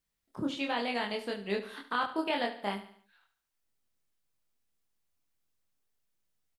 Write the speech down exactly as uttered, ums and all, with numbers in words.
खुशी वाले गाने सुन रही हूँ। आपको क्या लगता है?